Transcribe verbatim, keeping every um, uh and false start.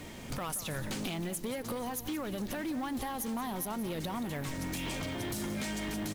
Froster, and this vehicle has fewer than thirty-one thousand miles on the odometer.